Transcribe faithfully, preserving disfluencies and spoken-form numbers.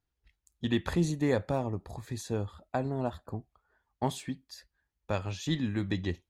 Il est présidé à par le professeur Alain Larcan, ensuite par Gilles Le Béguet.